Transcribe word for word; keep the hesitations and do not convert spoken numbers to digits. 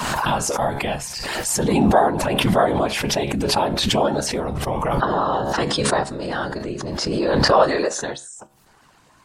as our guest. Celine Byrne, thank you very much for taking the time to join us here on the programme. Oh, thank you for having me on. Good evening to you and to all your listeners.